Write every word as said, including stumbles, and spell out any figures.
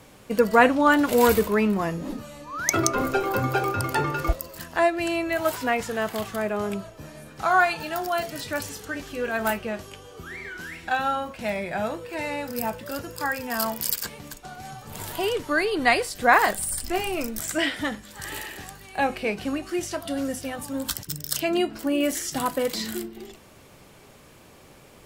The red one or the green one? I mean, it looks nice enough. I'll try it on. Alright, you know what? This dress is pretty cute. I like it. Okay, okay. We have to go to the party now. Hey, Bree, nice dress. Thanks. Okay, can we please stop doing this dance move? Can you please stop it?